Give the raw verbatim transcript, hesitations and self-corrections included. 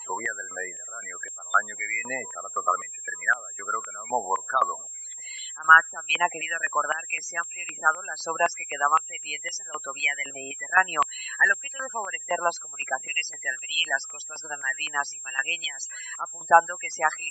autovía del Mediterráneo, que para el año que viene estará totalmente terminada. Yo creo que nos hemos volcado. Amat también ha querido recordar que se han priorizado las obras que quedaban pendientes en la autovía del Mediterráneo, al objeto de favorecer las comunicaciones entre Almería y las costas granadinas y malagueñas, apuntando que se ha agilizado